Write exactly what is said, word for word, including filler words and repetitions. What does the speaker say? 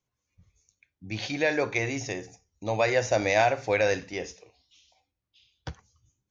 Vigila lo que dices, no vayas a mear fuera del tiesto.